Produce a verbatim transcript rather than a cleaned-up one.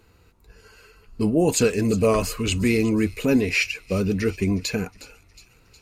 The water in the bath was being replenished by the dripping tap.